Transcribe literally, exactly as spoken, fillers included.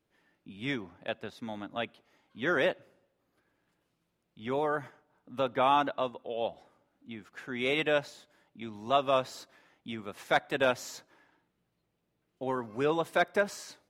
you at this moment. Like, you're it. You're the God of all. You've created us. You love us. You've affected us, or will affect us